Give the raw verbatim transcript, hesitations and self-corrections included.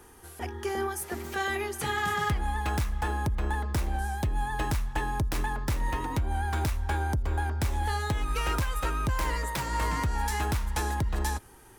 Like it was the first time.